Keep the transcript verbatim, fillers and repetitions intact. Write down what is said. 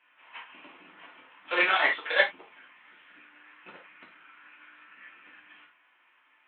Pretty nice, okay?